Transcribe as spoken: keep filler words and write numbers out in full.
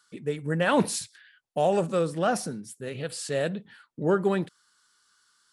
they renounce all of those lessons. They have said, we're going to